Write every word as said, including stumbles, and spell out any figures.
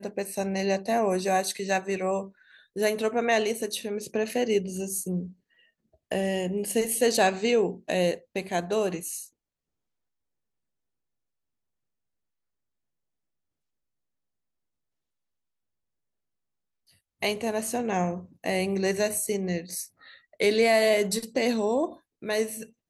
tô pensando nele até hoje. Eu acho que já virou, já entrou pra minha lista de filmes preferidos, assim. É, não sei se você já viu, é, Pecadores. É internacional. É, em inglês é Sinners. Ele é de terror, mas